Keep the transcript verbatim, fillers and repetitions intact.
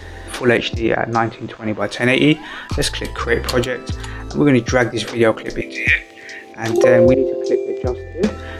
full H D at nineteen twenty by ten eighty. Let's click create project, and we're going to drag this video clip into here, and then we need to click adjust here,